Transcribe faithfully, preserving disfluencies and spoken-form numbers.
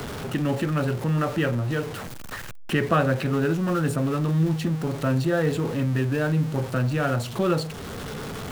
que no quiero nacer con una pierna, ¿cierto? ¿Qué pasa? Que los seres humanos le estamos dando mucha importancia a eso en vez de dar importancia a las cosas